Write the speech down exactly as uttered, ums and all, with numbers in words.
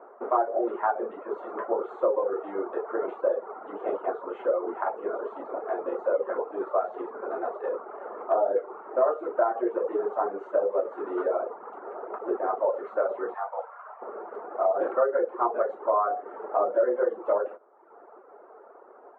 The five only happened because season four was so well reviewed that pretty much said, you can't cancel the show, we have to get another season. And they said, okay, we'll do this last season, and then that's it. Uh, there are some factors that David Simon said led to the, uh, the downfall success. For example, uh, it's a very, very complex plot, uh, very, very dark.